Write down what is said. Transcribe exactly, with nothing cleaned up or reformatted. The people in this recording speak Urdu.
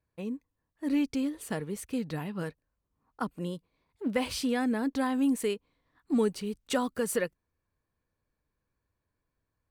ان ریٹیل سروس کے ڈرائیور اپنی وحشیانہ ڈرائیونگ سے مجھے چوکس رکھ